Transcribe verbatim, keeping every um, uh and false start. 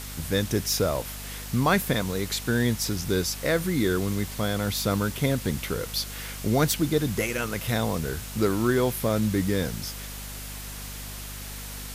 event itself. My family experiences this every year when we plan our summer camping trips. Once we get a date on the calendar, the real fun begins.